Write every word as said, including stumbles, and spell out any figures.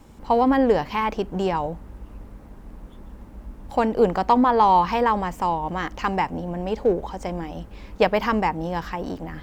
เพราะว่ามันเหลือแค่อาทิตย์เดียวคนอื่นก็ต้องมารอให้เรามาซ้อมอะทำแบบนี้มันไม่ถูกเข้าใจไหมอย่าไปทำแบบนี้กับใครอีกนะ